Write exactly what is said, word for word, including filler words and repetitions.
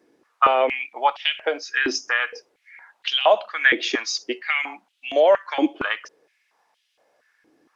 um, what happens is that cloud connections become more complex